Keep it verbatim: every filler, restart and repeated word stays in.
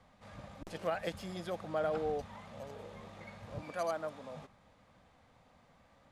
ekiyinza okumalawo omutawaana guno.